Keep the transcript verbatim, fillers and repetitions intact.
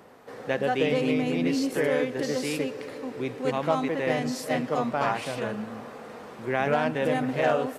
that they may minister to the sick with competence and compassion. Grant them health